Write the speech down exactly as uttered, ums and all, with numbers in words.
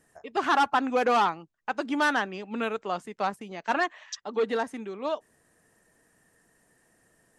Itu harapan gue doang. Atau gimana nih menurut lo situasinya? Karena gue jelasin dulu.